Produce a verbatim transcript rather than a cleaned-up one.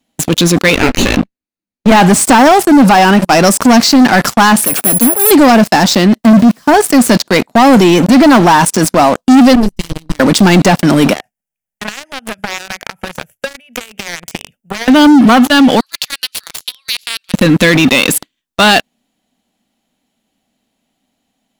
which is a great option. Yeah, the styles in the Vionic Vitals collection are classics that don't really go out of fashion, and because they're such great quality, they're going to last as well, even with daily wear, which mine definitely get. And I love that Vionic offers a thirty-day guarantee. Wear them, love them, or return them for a full refund within thirty days. But